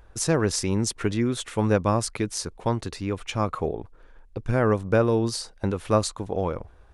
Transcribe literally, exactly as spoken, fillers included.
Saracens produced from their baskets a quantity of charcoal, a pair of bellows, and a flask of oil.